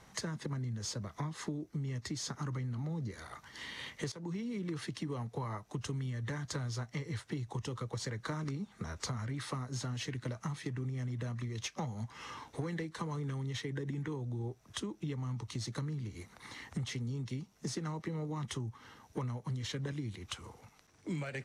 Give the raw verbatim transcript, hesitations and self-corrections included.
themanini na saba elfu mia tisa arobaini na moja. Hesabu hii iliyofikiwa kwa kutumia data za A F P kutoka kwa serikali na taarifa za shirika la afya duniani W H O huenda ikawa inaonyesha idadi ndogo tu ya maambukizi kamili. Nchi nyingi zinawapima watu wanaoonyesha dalili tu.